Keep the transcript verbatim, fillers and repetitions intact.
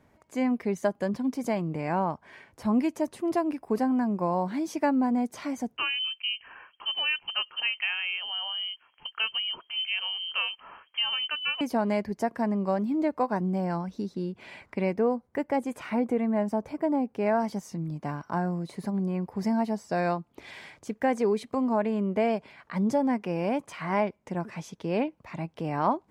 쯤 글 썼던 청취자인데요. 전기차 충전기 고장난 거 한 시간 만에 차에서 전에 도착하는 건 힘들 것 같네요. 히히. 그래도 끝까지 잘 들으면서 퇴근할게요 하셨습니다. 아유, 주성님 고생하셨어요. 집까지 오십 분 거리인데 안전하게 잘 들어가시길 바랄게요.